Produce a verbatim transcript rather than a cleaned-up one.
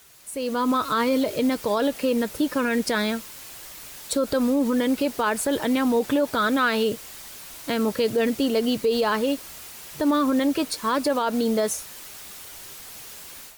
सेवा मां आयल इन कॉल खे नथी खणणु चाहियां, छो त मूं हुननि खे पार्सल अञा मोकिलियो कान आहे ऐं मूंखे ॻणती लॻी पई आहे त मां हुननि खे छा जवाबु ॾींदसि।